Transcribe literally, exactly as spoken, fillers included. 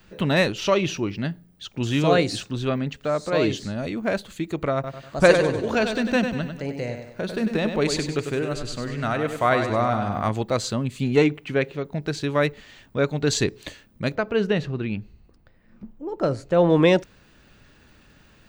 Né? Só isso hoje, né? Exclusiva, isso. Exclusivamente para isso, isso, né? Aí o resto fica para... O resto, o resto tem tempo, né? Tem tempo. O resto tem tempo, aí segunda-feira na sessão ordinária faz lá a votação, enfim. E aí o que tiver que acontecer, vai, vai acontecer. Como é que tá a presidência, Rodriguinho? Lucas, até o momento...